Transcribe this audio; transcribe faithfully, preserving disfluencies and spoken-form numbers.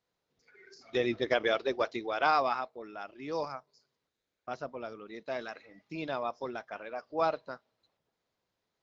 del intercambiador de Guatiguará, baja por La Rioja, pasa por la glorieta de la Argentina, va por la carrera cuarta,